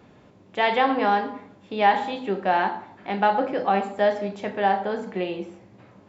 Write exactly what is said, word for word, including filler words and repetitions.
Jajangmyeon Hiyashi Chuka and Barbecued Oysters with Chipotle Glaze